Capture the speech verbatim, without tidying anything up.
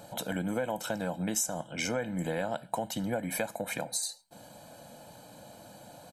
Le nouvel entraîneur messin Joël Muller continue à lui faire confiance.